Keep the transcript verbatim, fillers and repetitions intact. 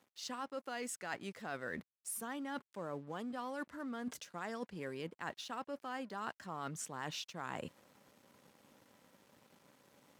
Shopify's got you covered. Sign up for a one dollar per month trial period at shopify.com slash try.